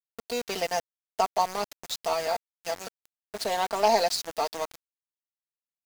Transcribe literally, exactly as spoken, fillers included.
tyypillinen tapa matkustaa ja, ja usein aika lähelle suuntautuva